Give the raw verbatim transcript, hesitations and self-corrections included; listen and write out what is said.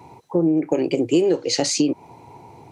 con, con el que entiendo que es así.